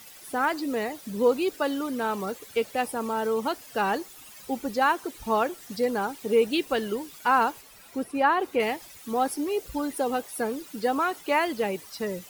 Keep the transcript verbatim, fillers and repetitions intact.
साँझमे भोगी पल्लू नामक एकटा समारोहक काल उपजाक फड़ जेना रेगी पल्लू आ कुसियारकेँ मौसमी फूलसभक सङ्ग जमा कयल जाइत छै।